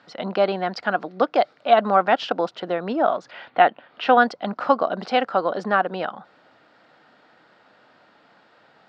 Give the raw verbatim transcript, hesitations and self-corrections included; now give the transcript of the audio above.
and getting them to kind of look at, add more vegetables to their meals, that cholent and kugel, and potato kugel is not a meal.